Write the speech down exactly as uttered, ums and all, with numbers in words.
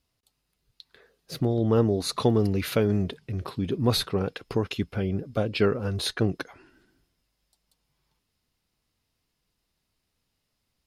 Small mammals commonly found include muskrat, porcupine, badger, and skunk.